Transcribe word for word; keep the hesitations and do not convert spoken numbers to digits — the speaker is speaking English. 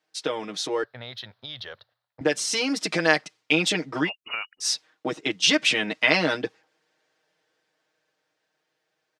stone of sort in ancient Egypt that seems to connect ancient Greek with Egyptian and